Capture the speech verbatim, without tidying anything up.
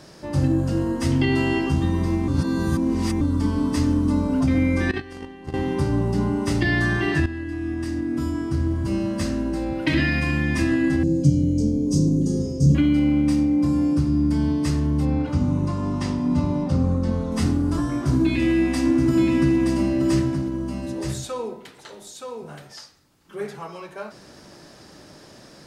It's all so, it's all so nice. Great harmonica.